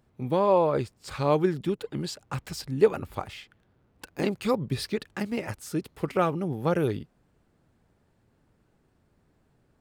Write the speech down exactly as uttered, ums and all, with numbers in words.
وٲے ژھاوٕلۍ دیُت أمس اتھس لِون پھش تہٕ أمۍ کھیوٚو بسکٹ امے اتھٕ سۭتۍ پھُٹراونہٕ ورٲے۔